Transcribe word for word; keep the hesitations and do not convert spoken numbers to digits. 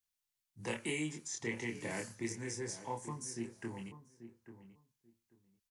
The Age stated that businesses often seek to minimize